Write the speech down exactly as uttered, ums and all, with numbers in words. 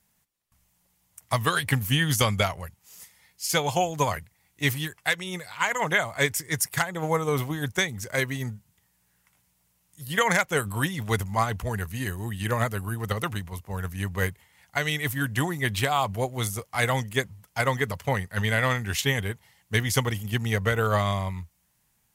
I'm very confused on that one. So hold on. If you're, I mean, I don't know. It's it's kind of one of those weird things. I mean, you don't have to agree with my point of view. You don't have to agree with other people's point of view. But I mean, if you're doing a job, what was the, I don't get I don't get the point. I mean, I don't understand it. Maybe somebody can give me a better um